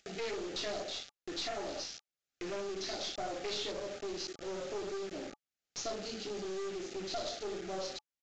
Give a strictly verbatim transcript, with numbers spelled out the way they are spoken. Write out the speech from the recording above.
The veil of the church, the chalice, is only touched by a bishop, a priest, or a full deacon. Some deacons and leaders can touch full of most